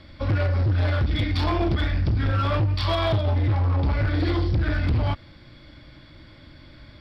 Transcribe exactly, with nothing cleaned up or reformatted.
Keep moving, still on the phone. We on the way to Houston.